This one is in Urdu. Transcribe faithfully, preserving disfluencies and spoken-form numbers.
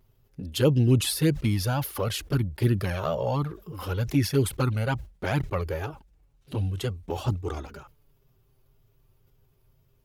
جب مجھ سے پیزا فرش پر گر گیا اور غلطی سے اس پر میرا پیر پڑ گیا تو مجھے بہت برا لگا۔